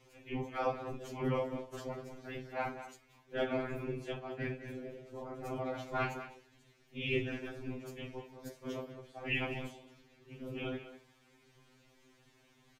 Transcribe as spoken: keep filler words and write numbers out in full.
si buscado un chulo con realizar de la renuncia patente del gobernador Astrán y desde hace mucho tiempo pues esto es lo que sabíamos y lo que